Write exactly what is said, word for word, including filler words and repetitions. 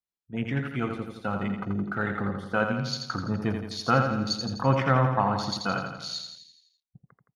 Major fields of study include curriculum studies, cognitive studies, and cultural policy studies.